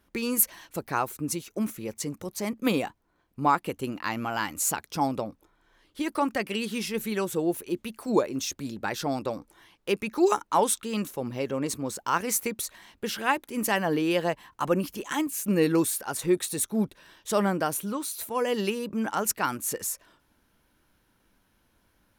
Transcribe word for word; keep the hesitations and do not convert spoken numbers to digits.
Beans verkauften sich um vierzehn Prozent mehr. Marketing einmal eins, sagt Chandon. Hier kommt der griechische Philosoph Epikur ins Spiel bei Chandon. Epikur, ausgehend vom Hedonismus Aristipps, beschreibt in seiner Lehre aber nicht die einzelne Lust als höchstes Gut, sondern das lustvolle Leben als Ganzes.